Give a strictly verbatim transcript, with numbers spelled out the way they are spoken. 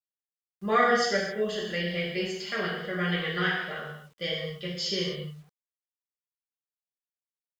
Morris reportedly had less talent for running a nightclub than Gatien.